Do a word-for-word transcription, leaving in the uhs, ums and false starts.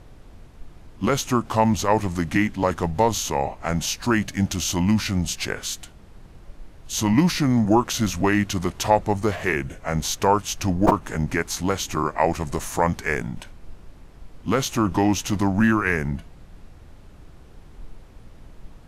Lester comes out of the gate like a buzzsaw and straight into Solution's chest. Solution works his way to the top of the head and starts to work and gets Lester out of the front end. Lester goes to the rear end,